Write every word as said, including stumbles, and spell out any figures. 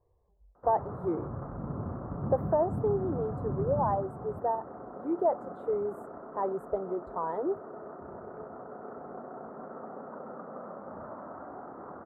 but you. The first thing you need to realize is that you get to choose how you spend your time.